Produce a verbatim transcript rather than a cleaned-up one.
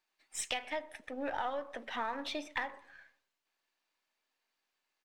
scattered throughout the palm trees at